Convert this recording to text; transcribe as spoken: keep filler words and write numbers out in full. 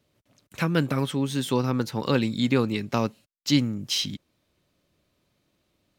他们当初是说他们从二零一六年到近期